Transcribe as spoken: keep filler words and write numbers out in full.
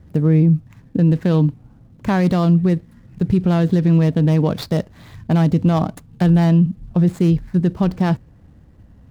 the room. And the film carried on with the people I was living with, and they watched it and I did not. And then obviously for the podcast,